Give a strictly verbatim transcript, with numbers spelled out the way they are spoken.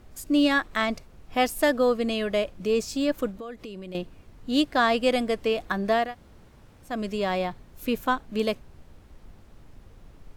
Bosnia and ഹെർസഗോവിനയുടെ ദേശീയ football ടീമിനെ ഈ കായികരംഗത്തെ അന്താരാഷ്ട്ര സമിതിയായ ഫിഫ വിലക്കി.